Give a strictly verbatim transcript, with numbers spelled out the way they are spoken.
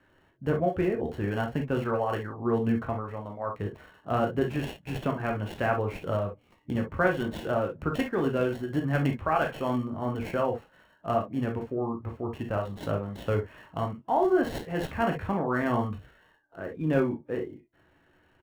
that won't be able to. And I think those are a lot of your real newcomers on the market uh, that just, just don't have an established uh, you know, presence, uh, particularly those that didn't have any products on, on the shelf uh, you know, before before two thousand seven. So um, all of this has kind of come around, uh, you know, uh,